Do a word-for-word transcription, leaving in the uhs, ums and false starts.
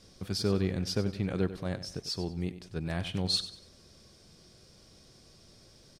facility and seventeen other plants that sold meat to the national